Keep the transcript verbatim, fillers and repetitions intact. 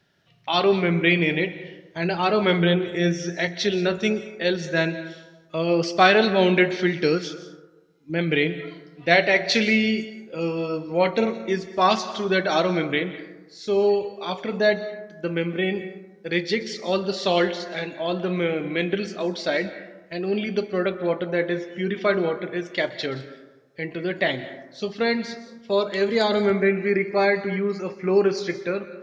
R O membrane in it, and R O membrane is actually nothing else than a spiral wounded filters membrane that actually uh, water is passed through that R O membrane. So after that the membrane rejects all the salts and all the minerals outside, and only the product water, that is purified water, is captured into the tank. So friends, for every R O membrane we require to use a flow restrictor.